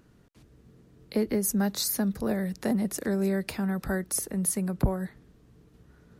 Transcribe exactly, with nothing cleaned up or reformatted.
It is much simpler than its earlier counterparts in Singapore.